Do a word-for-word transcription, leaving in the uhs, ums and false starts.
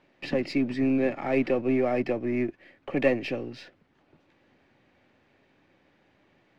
sites using the I W I W credentials.